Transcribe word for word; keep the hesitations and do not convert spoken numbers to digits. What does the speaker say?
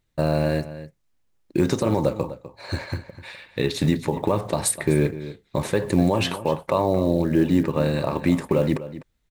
Euh, euh, totalement d'accord. Et je te dis pourquoi? Parce que, en fait, moi, je crois pas en le libre euh, arbitre ou la libre